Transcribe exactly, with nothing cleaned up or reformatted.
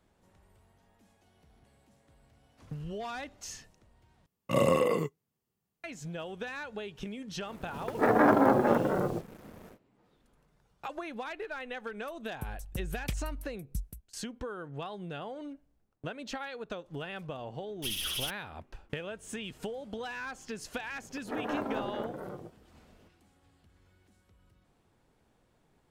What? You guys know that? Wait, can you jump out? Oh, wait, why did I never know that? Is that something super well known? Let me try it with a Lambo. Holy crap. Okay, let's see. Full blast as fast as we can go.